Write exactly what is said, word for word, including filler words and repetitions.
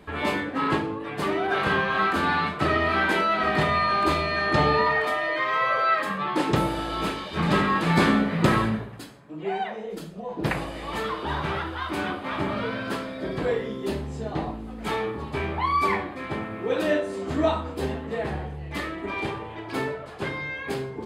Well, it struck me dead.